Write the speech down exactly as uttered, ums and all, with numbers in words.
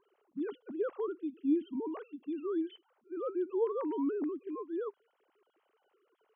μιας διαφορετικής μοναχικής ζωής, δηλαδή του οργανωμένου κοινοδιάφου.